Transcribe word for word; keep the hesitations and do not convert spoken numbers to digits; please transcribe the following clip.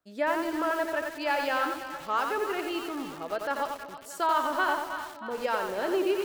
या निर्माणप्रक्रियायां भागं ग्रहीतुं भवतः उत्साहः मया न निरीक्षितः।